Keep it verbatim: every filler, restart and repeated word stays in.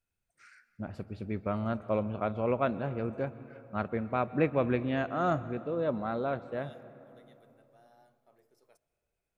nggak sepi-sepi banget. Kalau misalkan Solo kan dah ya udah ngarepin publik, publiknya ah gitu ya malas ya.